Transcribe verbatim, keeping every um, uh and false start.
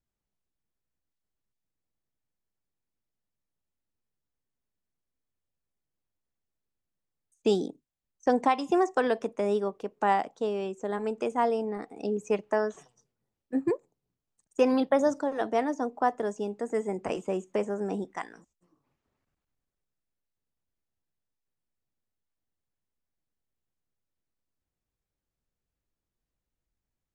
Sí, son carísimas por lo que te digo, que pa que solamente salen a en ciertos ujú, cien mil pesos colombianos son cuatrocientos sesenta y seis pesos mexicanos.